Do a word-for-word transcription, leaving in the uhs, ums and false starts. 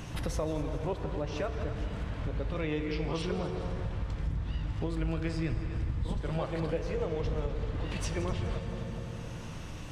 Автосалон — это просто площадка, на которой я вижу машины. Возле магазина, супермаркета. Возле магазина можно купить себе машину.